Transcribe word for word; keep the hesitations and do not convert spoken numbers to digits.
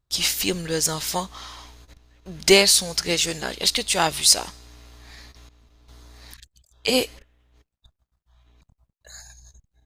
qui filment leurs enfants dès son très jeune âge. Est-ce que tu as vu ça? Et